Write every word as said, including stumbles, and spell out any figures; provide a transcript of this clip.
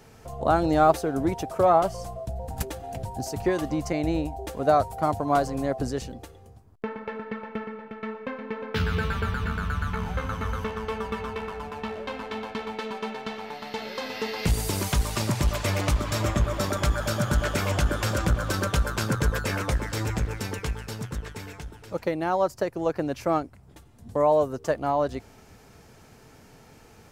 allowing the officer to reach across and secure the detainee without compromising their position. Okay, now let's take a look in the trunk for all of the technology.